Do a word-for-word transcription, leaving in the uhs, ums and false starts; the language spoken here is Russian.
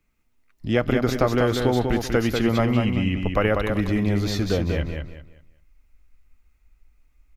Я предоставляю слово представителю Намибии по порядку ведения заседания.